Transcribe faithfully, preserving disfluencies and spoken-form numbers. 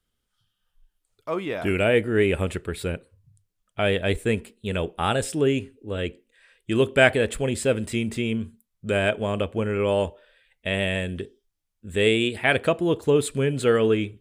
Oh, yeah. Dude, I agree one hundred percent. I, I think, you know, honestly, like, you look back at that twenty seventeen team that wound up winning it all, and they had a couple of close wins early,